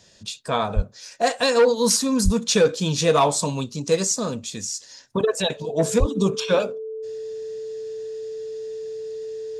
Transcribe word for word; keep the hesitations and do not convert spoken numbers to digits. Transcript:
de cara. É, é, os filmes do Chuck, em geral, são muito interessantes. Por exemplo, o filme do Chuck.